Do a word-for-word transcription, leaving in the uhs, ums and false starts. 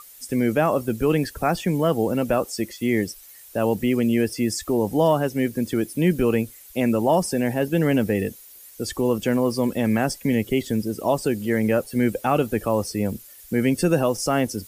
is to move out of the building's classroom level in about six years. That will be when U S C's School of Law has moved into its new building and the Law Center has been renovated. The School of Journalism and Mass Communications is also gearing up to move out of the Coliseum, moving to the Health Sciences